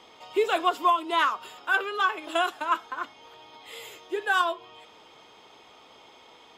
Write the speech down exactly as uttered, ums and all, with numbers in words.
He's like, what's wrong now? I was like, you know,